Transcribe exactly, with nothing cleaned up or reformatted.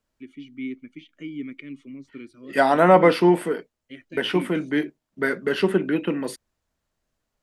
مفيش بيت، مفيش اي مكان في مصر سواء يعني انا بشوف هيحتاج بشوف فيه. البي... ب- بشوف البيوت المصرية